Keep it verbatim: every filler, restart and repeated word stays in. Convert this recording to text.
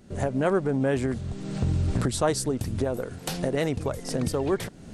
have never been measured precisely together at any place, and so we're